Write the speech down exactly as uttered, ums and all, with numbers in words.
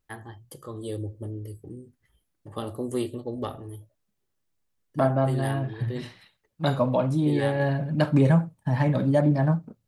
À, thôi, chứ còn giờ một mình thì cũng một phần là công việc nó cũng bận này. Bạn bạn đi à, làm đi, bạn có món đi gì làm à, đặc biệt không hay, hay nói với gia đình ăn không?